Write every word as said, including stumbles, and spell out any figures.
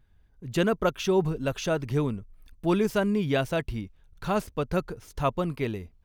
जनप्रक्षोभ लक्षात घेऊन पोलिसांनी यासाठी खास पथक स्थापन केले.